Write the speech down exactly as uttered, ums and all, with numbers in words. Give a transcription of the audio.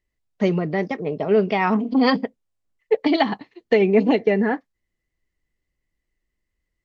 thì mình nên chấp nhận chỗ lương cao. Ý là tiền là trên hết.